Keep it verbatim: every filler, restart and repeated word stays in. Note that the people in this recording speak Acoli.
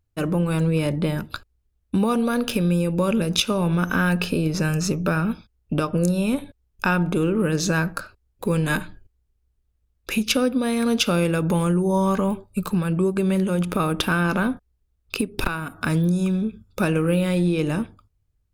abongwen wiye adek. Mon man kimiyo bot laco ma a ki Zanzibar dok nying Abdul Razak Guna. Pi coc ma en ocoyo labongo lworo i kom adwogi me loc pa otara ki pa anyim pa Luriya Yela